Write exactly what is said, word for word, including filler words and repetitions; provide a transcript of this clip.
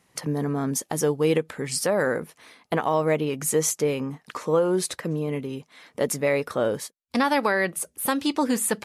to minimums as a way to preserve an already existing closed community that's very close. In other words, some people who support